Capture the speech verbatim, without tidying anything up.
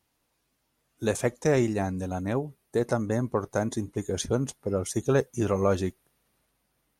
L'efecte aïllant de la neu té també importants implicacions per al cicle hidrològic.